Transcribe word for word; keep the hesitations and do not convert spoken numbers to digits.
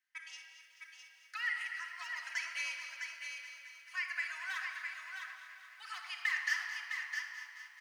ก็เห็นทำตัวปกติดีใครจะไปรู้ล่ะใครจะไปรู้ล่ะพวกเขาคิดแบบนั้นคิดแบบนั้น